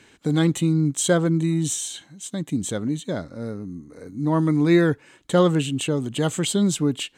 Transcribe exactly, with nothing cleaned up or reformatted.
the nineteen seventies, it's nineteen seventies, yeah, um, Norman Lear television show, The Jeffersons, which